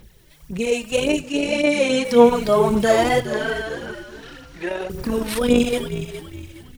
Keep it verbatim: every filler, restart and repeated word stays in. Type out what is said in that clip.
Gay, gay, gay, ton don d'aide, de couvrir.